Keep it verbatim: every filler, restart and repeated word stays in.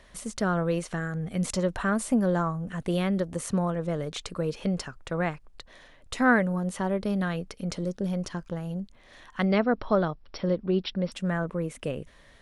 Missus Dollery's van, instead of passing along at the end of the smaller village to Great Hintock direct, turn one Saturday night into Little Hintock Lane and never pull up till it reached Mister Melbury's gate.